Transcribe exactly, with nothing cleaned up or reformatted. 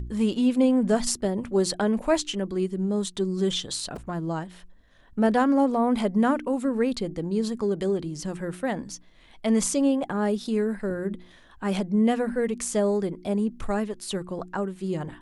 The evening thus spent was unquestionably the most delicious of my life. Madame Lalande had not overrated the musical abilities of her friends, and the singing I here heard I had never heard excelled in any private circle out of Vienna.